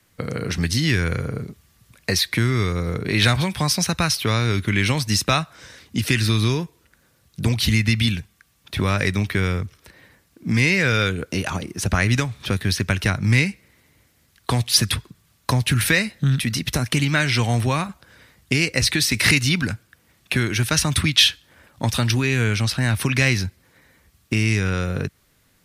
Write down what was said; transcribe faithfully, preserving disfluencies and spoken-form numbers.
euh, je me dis, euh, est-ce que... Euh, et j'ai l'impression que pour l'instant ça passe, tu vois, que les gens se disent pas, il fait le zozo, donc il est débile, tu vois, et donc... Euh, mais, euh, et alors, ça paraît évident, tu vois, que c'est pas le cas, mais quand, c'est tout, quand tu le fais, mmh. tu te dis, putain, quelle image je renvoie, et est-ce que c'est crédible que je fasse un Twitch en train de jouer, euh, j'en sais rien, à Fall Guys, et... Euh,